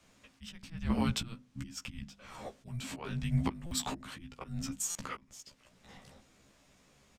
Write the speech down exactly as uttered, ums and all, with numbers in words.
Ich erkläre dir heute, wie es geht und vor allen Dingen, wann du es konkret ansetzen kannst.